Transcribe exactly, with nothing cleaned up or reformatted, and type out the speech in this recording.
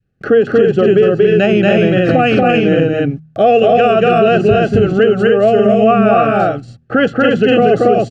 Christians, Christians are busy, are busy naming, naming and claiming, claiming and all of God's blessings and riches for our own lives. Christians, Christians across